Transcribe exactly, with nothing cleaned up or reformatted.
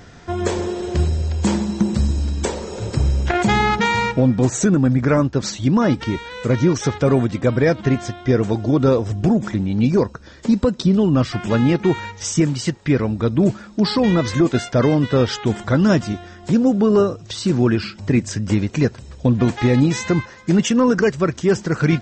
Он был сыном эмигрантов с Ямайки, родился второго декабря тысяча девятьсот тридцать первого года в Бруклине, Нью-Йорк, и покинул нашу планету в семьдесят первом году, ушел на взлет из Торонто, что в Канаде. Ему было всего лишь тридцать девять лет. Он был пианистом и начинал играть в оркестрах